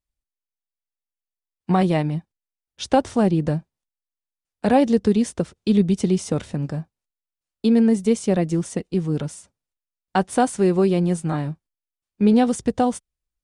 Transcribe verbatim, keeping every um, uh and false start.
Майами. Штат Флорида. Рай для туристов и любителей серфинга. Именно здесь я родился и вырос. Отца своего я не знаю. Меня воспитал